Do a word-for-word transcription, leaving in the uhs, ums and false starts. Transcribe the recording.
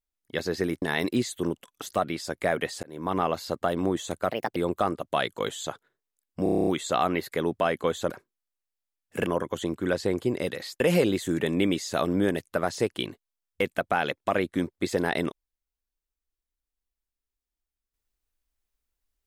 ja se selittää en istunut stadissa käydessäni Manalassa tai muissa Karitation kantapaikoissa, muissa anniskelupaikoissa. Norkosin kyllä senkin edes. Rehellisyyden nimissä on myönnettävä sekin, että päälle parikymppisenä en